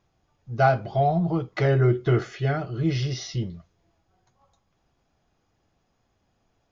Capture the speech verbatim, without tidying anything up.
D'apprendre qu'elle te fient rigissime.